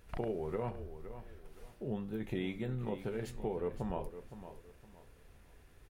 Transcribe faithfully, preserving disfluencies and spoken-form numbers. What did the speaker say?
Spåra. Under krigen måste de spåra på mat.